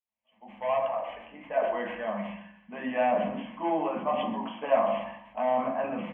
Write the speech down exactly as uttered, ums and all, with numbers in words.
Firehouse, to keep that work going. The, uh, the school at Muswellbrook South, um, and the